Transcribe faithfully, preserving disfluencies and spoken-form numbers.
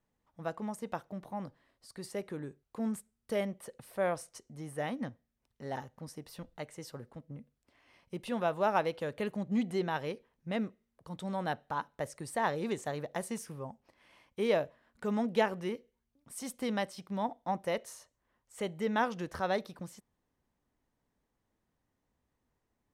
On va commencer par comprendre ce que c'est que le Content First Design, la conception axée sur le contenu. Et puis, on va voir avec quel contenu démarrer, même quand on n'en a pas, parce que ça arrive et ça arrive assez souvent. Et euh, comment garder systématiquement en tête cette démarche de travail qui consiste